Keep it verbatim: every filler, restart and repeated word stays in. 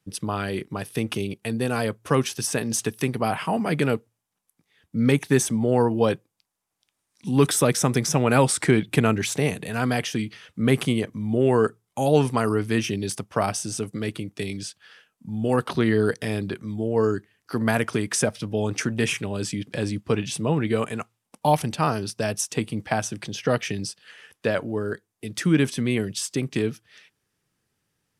It's my my thinking. And then I approach the sentence to think about, how am I going to make this more what looks like something someone else could can understand? And I'm actually making it more, all of my revision is the process of making things more clear and more grammatically acceptable and traditional, as you as you put it just a moment ago. And oftentimes that's taking passive constructions that were intuitive to me or instinctive